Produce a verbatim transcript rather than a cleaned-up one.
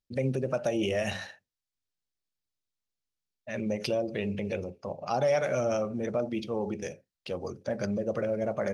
Painting तुझे पता ही है। नेक्स्ट लेवल पेंटिंग कर सकता हूँ। अरे यार, अ, मेरे पास बीच में वो भी थे, क्या बोलते हैं, गंदे कपड़े वगैरह पड़े